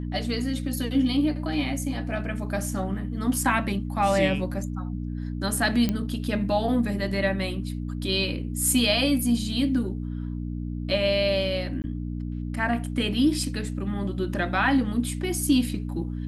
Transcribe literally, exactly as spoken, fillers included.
Às vezes as pessoas nem reconhecem a própria vocação, né? E não sabem qual é a Sim. vocação. Não sabem no que, que é bom verdadeiramente. Porque se é exigido é, características para o mundo do trabalho muito específico